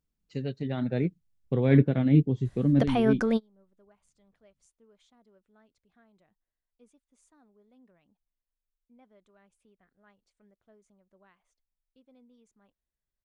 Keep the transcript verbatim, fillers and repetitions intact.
अच्छे से अच्छी जानकारी प्रोवाइड कराने की कोशिश करो। मैं तो यही